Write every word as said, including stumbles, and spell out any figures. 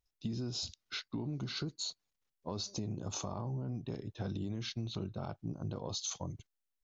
dieses Sturmgeschütz aus den Erfahrungen der italienischen Soldaten an der Ostfront.